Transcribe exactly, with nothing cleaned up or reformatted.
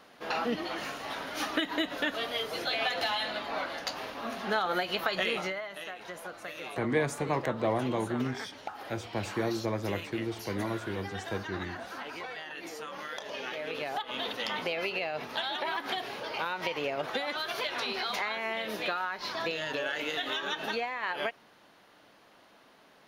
It's like that guy in the corner. No, like if I do this, that just looks like it's... També ha estat al capdavant d'alguns especials de les eleccions espanyoles i dels Estats Units. There we go. There we go. On video. And gosh dang it. Yeah.